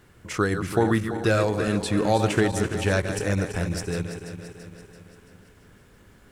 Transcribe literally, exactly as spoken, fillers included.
trade before we delve into all the trades that the Jackets and the Pens did.